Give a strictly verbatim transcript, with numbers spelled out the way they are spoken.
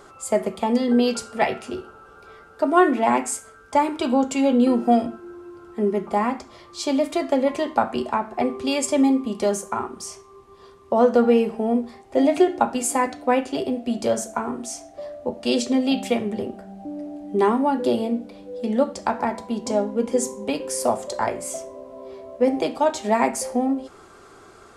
said the kennel maid brightly. "Come on, Rags, time to go to your new home." And with that, she lifted the little puppy up and placed him in Peter's arms. All the way home, the little puppy sat quietly in Peter's arms, occasionally trembling. Now again, he looked up at Peter with his big soft eyes. When they got Rags home,